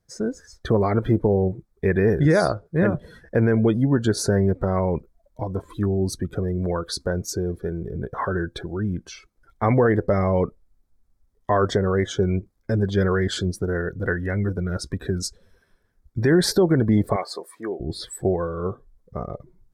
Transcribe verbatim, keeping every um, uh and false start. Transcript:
To a lot of people, it is. Yeah, yeah. And, and then what you were just saying about all the fuels becoming more expensive and, and harder to reach, I'm worried about our generation and the generations that are that are younger than us, because there's still going to be fossil fuels for uh,